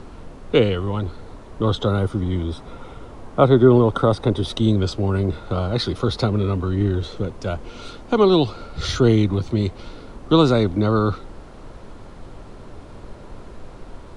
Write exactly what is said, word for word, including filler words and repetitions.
Hey everyone, North Star Knife Reviews. Out here doing a little cross-country skiing this morning. Uh, actually, first time in a number of years, but uh, have my little Schrade with me. Realize I have never